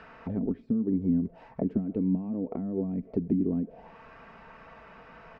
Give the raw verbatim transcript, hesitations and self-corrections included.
We're serving him and trying to model our life to be like